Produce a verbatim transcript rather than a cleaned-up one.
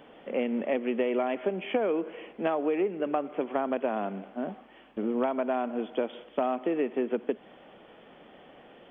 in everyday life and show, now we're in the month of Ramadan. Huh? Ramadan has just started. It is a